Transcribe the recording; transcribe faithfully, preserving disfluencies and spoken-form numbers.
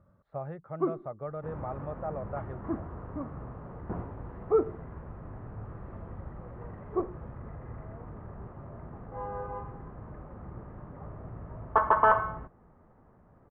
ଶହେ ଖଣ୍ଡ ଶଗଡ଼ରେ ମାଲମତା ଲଦା ହେଉଥିଲା।